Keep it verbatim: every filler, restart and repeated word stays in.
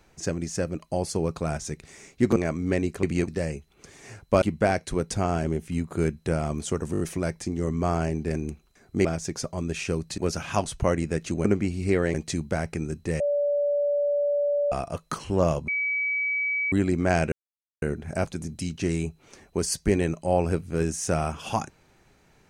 seventy-seven, also a classic. You're going out many maybe a day. But you're back to a time, if you could um, sort of reflect in your mind and make classics on the show, too. Was a house party that you want to be hearing to back in the day. Uh, a club really mattered after the D J was spinning all of his uh, hot